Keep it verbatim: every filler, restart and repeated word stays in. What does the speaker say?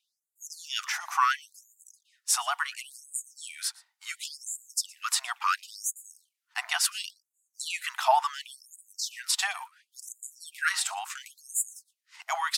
You have true crime, celebrity news, you can see what's in your podcast. And guess what? You can call them any questions too. Price tool free. It works